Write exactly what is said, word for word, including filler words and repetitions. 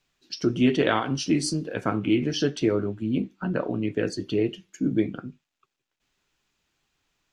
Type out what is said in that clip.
Studierte er anschließend Evangelische Theologie an der Universität Tübingen.